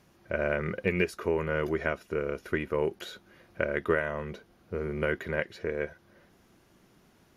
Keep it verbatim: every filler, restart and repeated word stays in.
Um, in this corner we have the three volt uh, ground, uh, no connect here.